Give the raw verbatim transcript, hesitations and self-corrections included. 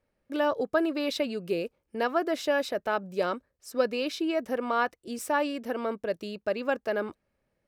आङ्ग्ल उपनिवेशयुगे नवदश शताब्द्यां स्वदेशीयधर्मात् ईसायीधर्मं प्रति परिवर्तनम् अभवत्।